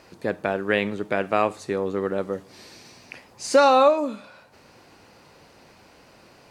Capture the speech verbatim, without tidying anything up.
get bad rings or bad valve seals or whatever. So